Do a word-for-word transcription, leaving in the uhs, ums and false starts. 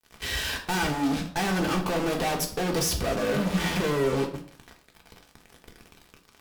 Um, I have an uncle, my dad's oldest brother, who